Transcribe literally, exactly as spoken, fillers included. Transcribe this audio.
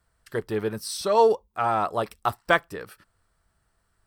descriptive, and it's so uh, like effective.